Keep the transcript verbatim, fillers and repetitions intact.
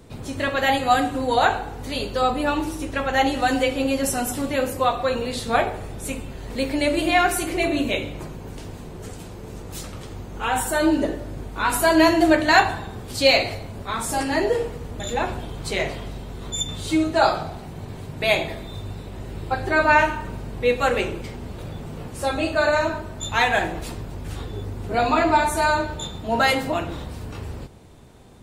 चित्रपदानी one, to और three. तो अभी हम चित्रपदानी वन देखेंगे, जो संस्कृत है उसको आपको इंग्लिश वर्ड लिखने भी है और सीखने भी है। आसंद, आसनंद मतलब चेयर, आसनंद मतलब चेयर। स्यूत बैग, पत्रवार पेपर वेट, समीकरण आयरन, भ्रमण भाषा मोबाइल फोन।